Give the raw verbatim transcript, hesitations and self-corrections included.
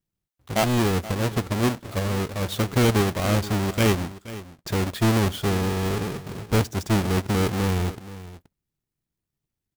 de øh, får lov til at komme ind, og, og så kører det jo bare sådan en ren, ren Tarantinos øh, bedste stil, ikke? Med, med